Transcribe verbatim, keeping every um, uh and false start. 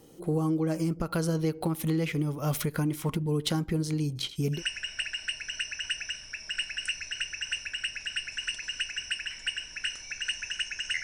kuwangula empaka za the Confederation of African Football Champions League yedde